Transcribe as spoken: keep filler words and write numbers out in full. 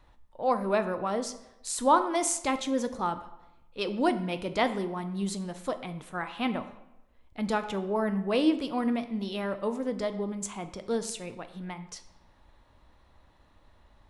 or whoever it was, swung this statue as a club. It would make a deadly one using the foot end for a handle. And Doctor Warren waved the ornament in the air over the dead woman's head to illustrate what he meant.